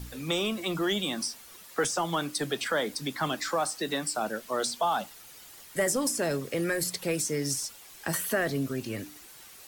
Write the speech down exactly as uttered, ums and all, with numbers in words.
The main ingredients for someone to betray, to become a trusted insider or a spy. There's also, in most cases, a third ingredient.